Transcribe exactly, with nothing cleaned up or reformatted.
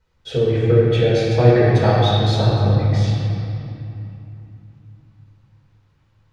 So refer to as tiger tops in some comics.